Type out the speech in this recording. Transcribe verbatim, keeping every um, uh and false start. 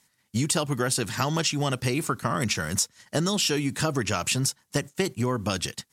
You tell Progressive how much you want to pay for car insurance, and they'll show you coverage options that fit your budget.